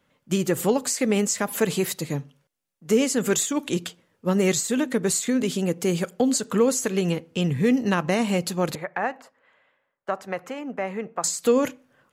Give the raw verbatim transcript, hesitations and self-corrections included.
die de volksgemeenschap vergiftigen. Deze verzoek ik, wanneer zulke beschuldigingen tegen onze kloosterlingen in hun nabijheid worden geuit, dat meteen bij hun pastoor